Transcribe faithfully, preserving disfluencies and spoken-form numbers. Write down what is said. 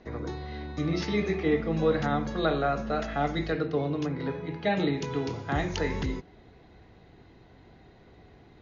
initially ഇത് കേൾക്കുമ്പോൾ ഒരു ഹാർംഫുൾ അല്ലാത്ത ഹാബിറ്റായിട്ട് തോന്നുമെങ്കിലും it can lead to anxiety